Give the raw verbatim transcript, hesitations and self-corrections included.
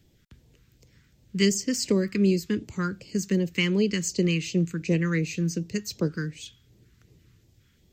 This historic amusement park has been a family destination for generations of Pittsburghers.